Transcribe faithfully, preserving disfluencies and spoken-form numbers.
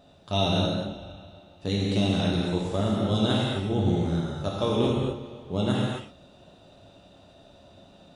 قال فإن كان على الخفان ونحوهما، فقوله ونحو